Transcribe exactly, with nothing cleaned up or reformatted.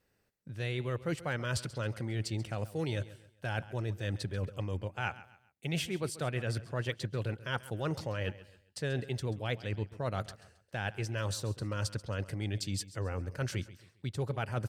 They were approached by a master plan community in California that wanted them to build a mobile app. Initially, what started as a project to build an app for one client turned into a white label product that is now sold to master plan communities around the country. We talk about how the